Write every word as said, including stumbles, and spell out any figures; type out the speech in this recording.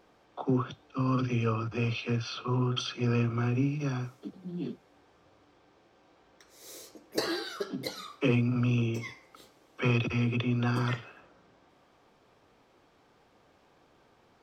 custodio de Jesús y de María, en mi peregrinar